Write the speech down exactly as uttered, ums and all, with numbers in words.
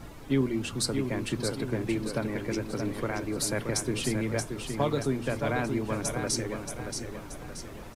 július huszadikán csütörtökön délután érkezett az Inforádió szerkesztőségébe. Hallgatóink tehát a rádióban ezt a beszélgetést.